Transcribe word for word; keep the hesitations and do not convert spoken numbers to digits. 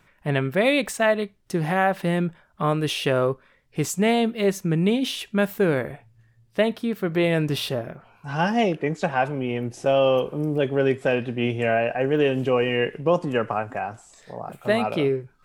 and I'm very excited to have him on the show. His name is Manish Mathur. Thank you for being on the show. Hi, thanks for having me. I'm so I'm like really excited to be here. I, I really enjoy your both of your podcasts a lot. Thank you.